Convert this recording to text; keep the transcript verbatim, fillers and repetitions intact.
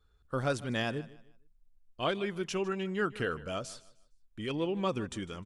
Her husband added, "I leave the children in your care, Bess. Be a little mother to them."